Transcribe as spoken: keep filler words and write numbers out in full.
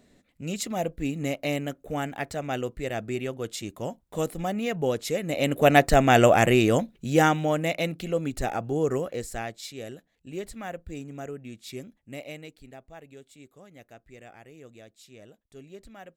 Ng'ich mar pi ne en kwan atamalo piero abiriyo gochiko, koth manie boche ne en kwan atamalo ariyo, yamo ne en kilomita aboro e sa achiel, liet mar piny mar odiechieng' ne en e kind apar gi ochiko nyaka piero ariyo gi achiel, to liet mar